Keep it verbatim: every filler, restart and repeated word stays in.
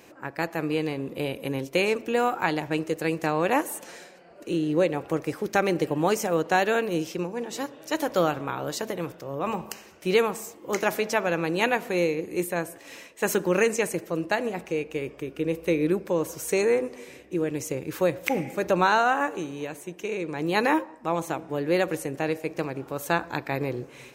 Acá también en, en el templo a las veinte treinta horas. Y bueno, porque justamente como hoy se agotaron y dijimos, bueno, ya, ya está todo armado, ya tenemos todo, vamos, tiremos otra fecha para mañana. Fue esas, esas ocurrencias espontáneas que, que, que, que en este grupo suceden. Y bueno, y, se, y fue, ¡pum!, fue tomada. Y así que mañana vamos a volver a presentar Efecto Mariposa acá en el